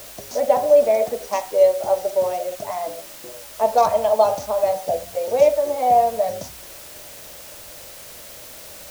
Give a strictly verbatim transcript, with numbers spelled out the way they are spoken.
we're definitely very protective of the boys, and I've gotten a lot of comments like stay away from him, and